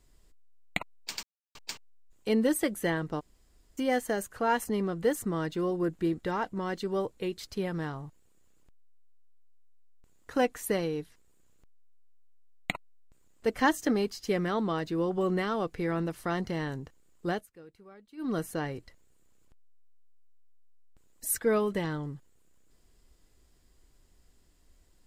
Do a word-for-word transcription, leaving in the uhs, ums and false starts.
In this example, C S S class name of this module would be .module.html. Click Save. The custom H T M L module will now appear on the front end. Let's go to our Joomla site. Scroll down.